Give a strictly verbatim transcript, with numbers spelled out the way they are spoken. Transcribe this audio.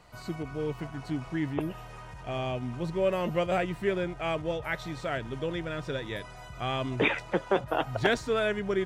Super Bowl fifty-two preview. Um, what's going on, brother? How you feeling? Uh, well, actually, sorry, don't even answer that yet. Um, just to let everybody